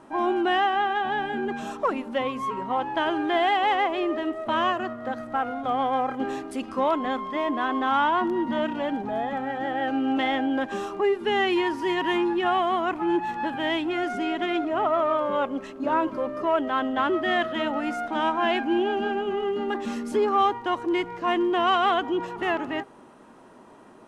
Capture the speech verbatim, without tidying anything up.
Kommen, oi wees sie hat allein dem Vater verloren, sie konne den an anderen nehmen. Oi wees ihre Jorn, wees ihre Jorn, Janko kon an andere ois bleiben. Sie hat doch nicht kein Naden, wer wird